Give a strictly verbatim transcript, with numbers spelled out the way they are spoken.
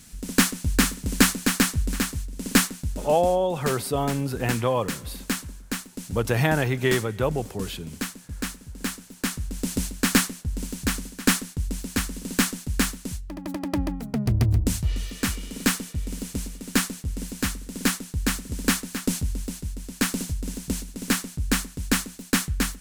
all her sons and daughters. But to Hannah he gave a double portion.